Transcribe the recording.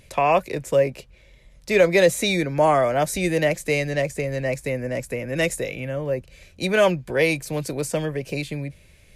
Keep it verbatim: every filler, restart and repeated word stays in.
talk, it's like, dude, I'm going to see you tomorrow, and I'll see you the next day, and the next day, and the next day, and the next day, and the next day, you know? Like, even on breaks, once it was summer vacation, we